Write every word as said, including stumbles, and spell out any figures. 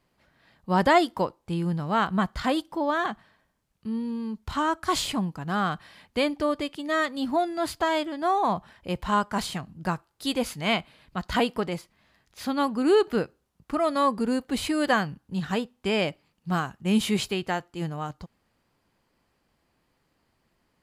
和太鼓っていうのは、まあ太鼓はうーんパーカッションかな。伝統的な日本のスタイルのえパーカッション、楽器ですね。まあ太鼓です。そのグループ、プロのグループ集団に入って、まあ練習していたっていうのはと